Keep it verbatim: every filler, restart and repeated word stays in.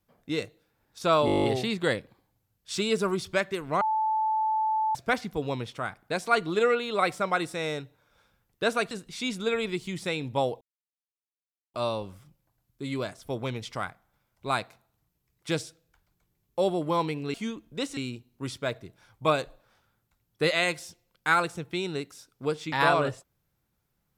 Yeah. So yeah, she's great. She is a respected runner, especially for women's track. That's like literally like somebody saying, that's like this, she's literally the Usain Bolt of the U S for women's track. Like, just overwhelmingly, this is respected. But they asked Alex and Phoenix what she Alice. thought.